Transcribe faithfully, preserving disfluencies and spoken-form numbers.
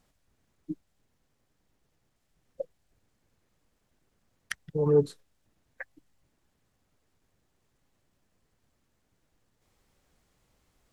Oh, meu Deus.